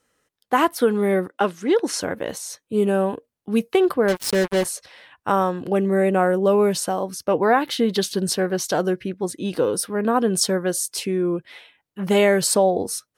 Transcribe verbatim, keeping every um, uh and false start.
that's when we're of real service. You know, we think we're of service um, when we're in our lower selves, but we're actually just in service to other people's egos. We're not in service to their souls.